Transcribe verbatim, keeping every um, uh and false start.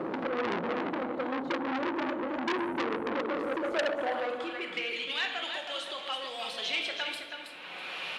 A equipe dele, não é pelo compositor Paulo Onça, gente, até um